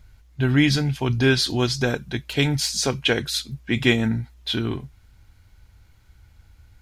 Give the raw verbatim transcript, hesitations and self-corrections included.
The reason for this was that the king's subjects began to